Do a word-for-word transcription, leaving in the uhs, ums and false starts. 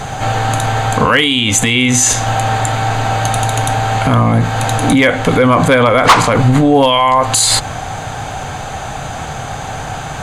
Raise these. Uh, yep, put them up there like that. It's like, what?